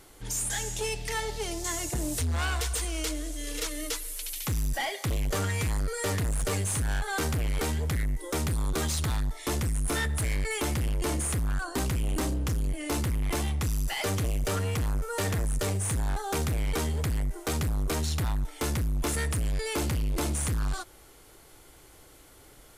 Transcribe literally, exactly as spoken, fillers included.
Sanki kalbin her gün tatil, belki dayanırız bir sakin. Konuşma istedim sakin, belki dayanırız bir sakin. Konuşma istedim sakin.